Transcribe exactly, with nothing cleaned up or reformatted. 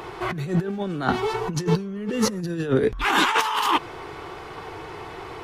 এদের মন না যে দুই মিনিটেই চেঞ্জ হয়ে যাবে।